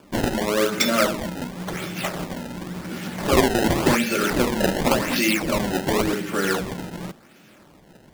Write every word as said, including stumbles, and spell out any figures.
or, you know, things that are difficult to see come before this prayer.